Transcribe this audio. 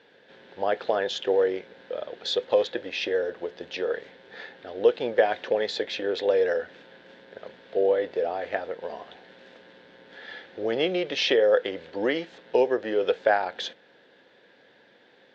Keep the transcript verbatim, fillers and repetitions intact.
my client's story uh, was supposed to be shared with the jury. Now, looking back twenty-six years later, you know, boy, did I have it wrong. When you need to share a brief overview of the facts,